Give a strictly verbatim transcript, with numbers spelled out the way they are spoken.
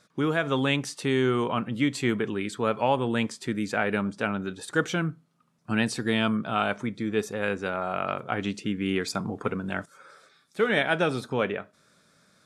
We will have the links to, on YouTube at least, we'll have all the links to these items down in the description. On Instagram, uh, if we do this as uh, I G T V or something, we'll put them in there. So anyway, I thought it was a cool idea.